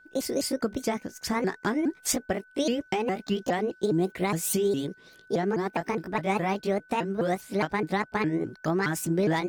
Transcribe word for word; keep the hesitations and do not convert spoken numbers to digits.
Isu-isu kebijaksanaan seperti energi dan imigrasi. Ia mengatakan kepada Radio Tembus delapan puluh delapan koma sembilan